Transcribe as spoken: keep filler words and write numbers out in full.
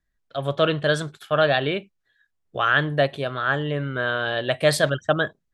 افاتار انت لازم تتفرج عليه. وعندك يا معلم آه، لا كاسا بالخمس.